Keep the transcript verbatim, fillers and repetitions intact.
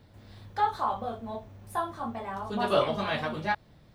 ก็ขอเบิกงบซ่อมคอมไปแล้วคุณจะเบิกงบทำไมครับคุณชา